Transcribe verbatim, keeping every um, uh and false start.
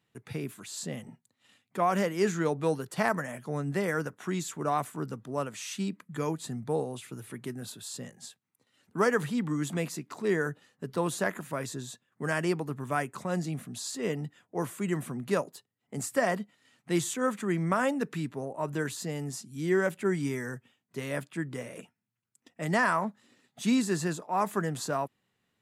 to pay for sin. God had Israel build a tabernacle, and there the priests would offer the blood of sheep, goats, and bulls for the forgiveness of sins. The writer of Hebrews makes it clear that those sacrifices were not able to provide cleansing from sin or freedom from guilt. Instead, they served to remind the people of their sins year after year, day after day. And now, Jesus has offered himself